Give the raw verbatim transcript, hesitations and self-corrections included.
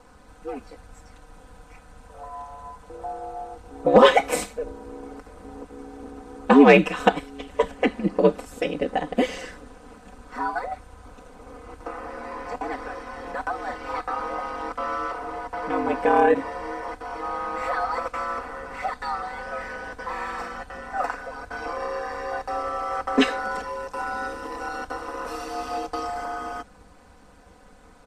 What? Oh my god. I don't know what to say to that. Helen? Jennifer Nolan Helen. Oh my god. Helen? Helen?